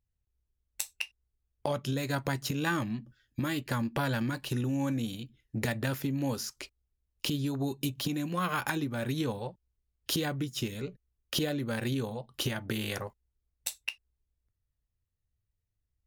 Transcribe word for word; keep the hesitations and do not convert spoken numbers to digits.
Ot lega pa cilam ma i Kampala ma kilwongo ni Gaddafi Mosque kiyubo i kine mwaka alip aryo ki abicel ki alip aryo ki abiro.